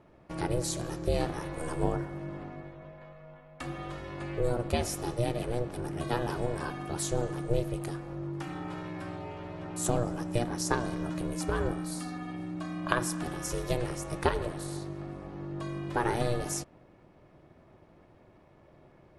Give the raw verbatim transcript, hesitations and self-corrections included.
Acaricio la tierra con amor. Mi orquesta diariamente me regala una actuación magnífica. Solo la tierra sabe lo que mis manos, ásperas y llenas de callos, para ellas